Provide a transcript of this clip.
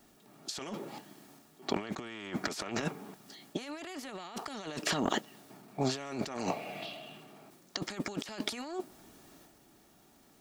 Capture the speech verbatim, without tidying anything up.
सुनो, तुम्हें कोई पसंद है? ये मेरे जवाब का गलत सवाल। जानता हूँ। तो फिर पूछा क्यों?